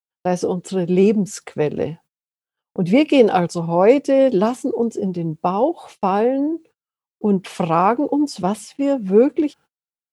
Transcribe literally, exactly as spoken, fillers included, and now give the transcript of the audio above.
Das ist unsere Lebensquelle. Und wir gehen also heute lassen uns in den Bauch fallen und fragen uns, was wir wirklich